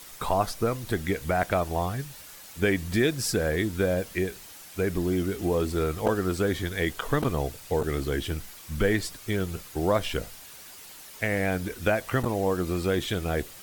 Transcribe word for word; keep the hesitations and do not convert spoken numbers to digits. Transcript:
cost them to get back online. They did say that it they believe it was an organization, a criminal organization based in Russia. And that criminal organization, I